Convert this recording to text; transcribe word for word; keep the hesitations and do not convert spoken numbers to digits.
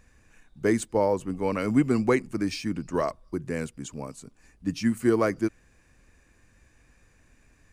Baseball's been going on, and we've been waiting for this shoe to drop with Dansby Swanson. Did you feel like this?